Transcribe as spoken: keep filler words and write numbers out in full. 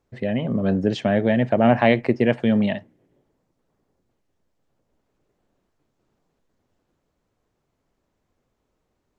يعني ما بنزلش معاكم يعني، فبعمل حاجات كتيرة في يومي يعني.